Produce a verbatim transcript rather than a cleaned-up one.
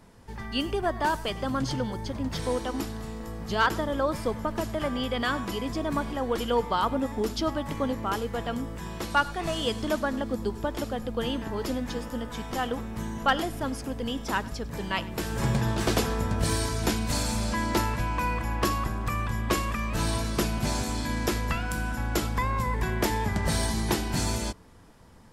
ఇంటి వద్ద పెద్ద మనుషులు ముచ్చటించుకోవటం, జాతరలో సొప్పకట్టెల నీడన గిరిజన మహిళ ఒడిలో బాబును కూర్చోబెట్టుకుని పాలివ్వటం, పక్కనే ఎద్దుల బండ్లకు దుప్పట్లు కట్టుకుని భోజనం చేస్తున్న చిత్రాలు పల్లె సంస్కృతిని చాటి చెప్తున్నాయి.